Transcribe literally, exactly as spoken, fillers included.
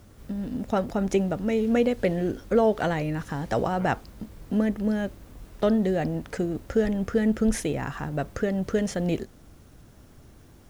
ความความจริงแบบไม่ไม่ได้เป็นโรคอะไรนะคะแต่ว่าแบบเมื่อเมื่อต้นเดือนคือเพื่อนเพื่อนเพิ่งเสียค่ะแบบเพื่อนเพื่อนสนิท